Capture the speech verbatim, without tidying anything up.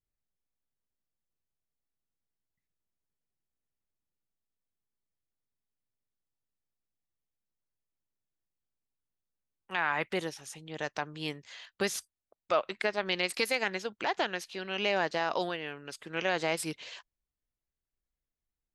Ay, pero esa señora también, pues po- que también es que se gane su plata, no es que uno le vaya, o bueno, no es que uno le vaya a decir,